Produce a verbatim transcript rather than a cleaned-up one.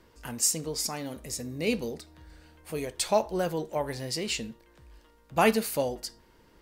and single sign-on is enabled for your top level organization, by default,